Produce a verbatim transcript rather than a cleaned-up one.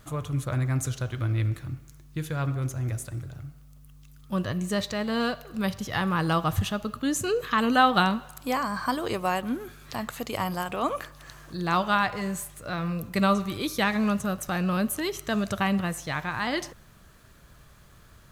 Verantwortung für eine ganze Stadt übernehmen kann. Hierfür haben wir uns einen Gast eingeladen. Und an dieser Stelle möchte ich einmal Laura Fischer begrüßen. Hallo Laura. Ja, hallo ihr beiden. Danke für die Einladung. Laura ist ähm, genauso wie ich, Jahrgang neunzehnhundertzweiundneunzig, damit dreiunddreißig Jahre alt.